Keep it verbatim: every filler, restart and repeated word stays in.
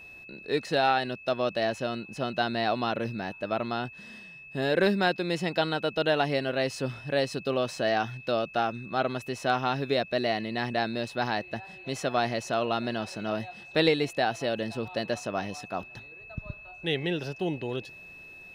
yksi ja ainut tavoite ja se on, se on tämä meidän oma ryhmä, että varmaan ryhmäytymisen kannalta todella hieno reissu, reissu tulossa ja tuota, varmasti saadaan hyviä pelejä, niin nähdään myös vähän, että missä vaiheessa ollaan menossa noin pelillisten asioiden suhteen tässä vaiheessa kautta. Niin, miltä se tuntuu nyt